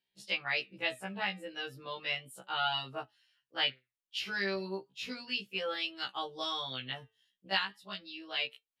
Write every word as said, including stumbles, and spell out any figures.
Interesting, right? Because sometimes in those moments of like true, truly feeling alone, that's when you like